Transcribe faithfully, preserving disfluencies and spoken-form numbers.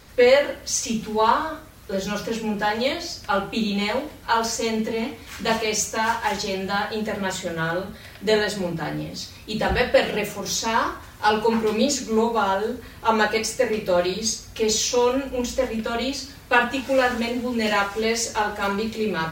per situar les nostres muntanyes, el Pirineu, al centre d'aquesta agenda internacional de les muntanyes i també per reforçar el compromís global amb aquests territoris que són uns territoris particularment vulnerables al canvi climàtic.